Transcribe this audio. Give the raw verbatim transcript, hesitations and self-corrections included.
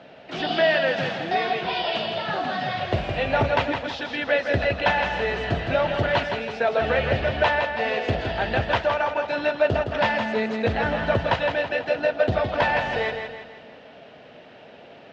And all the people should be raising their glasses, blow crazy, celebrating the madness. I never thought I would deliver no classics. Then I hooked up with them and they delivered no classics.